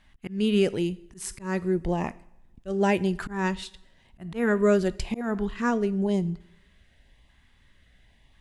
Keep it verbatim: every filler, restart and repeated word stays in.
Immediately, the sky grew black, the lightning crashed, and there arose a terrible howling wind.